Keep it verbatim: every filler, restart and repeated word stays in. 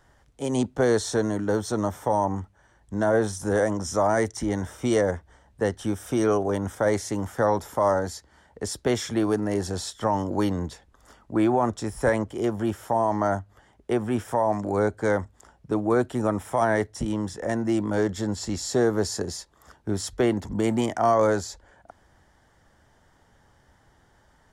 Any person who lives on a farm knows the anxiety and fear that you feel when facing veld fires, especially when there's a strong wind. We want to thank every farmer, every farm worker, the working on fire teams and the emergency services who spent many hours